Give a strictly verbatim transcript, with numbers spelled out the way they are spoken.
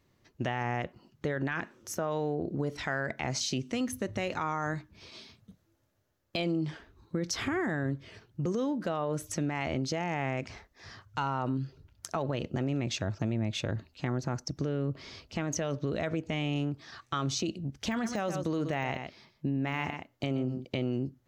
that they're not so with her as she thinks that they are. In return, Blue goes to Matt and Jag. Um, oh, wait, let me make sure. Let me make sure. Cameron talks to Blue. Cameron tells Blue everything. Um, she Cameron, Cameron tells, tells Blue, Blue that, that Matt and, and